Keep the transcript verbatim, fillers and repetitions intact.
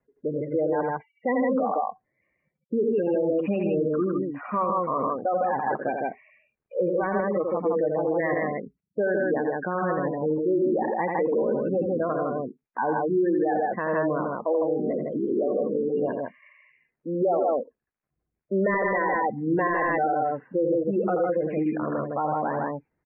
Venezuela, Senegal, Switzerland, Kenya, Greece, Hong Kong, South Africa, Islamic Republic of Iran, Serbia, Ghana, Nigeria, Ecuador, Vietnam, Algeria, Panama, Poland, Nigeria, Romania. Yo, mad, mad, mad, uh, there's a few other countries on my Spotify